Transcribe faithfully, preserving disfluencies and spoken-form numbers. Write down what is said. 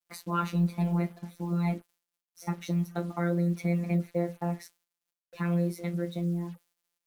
Washington with affluent sections of Arlington and Fairfax counties in Virginia.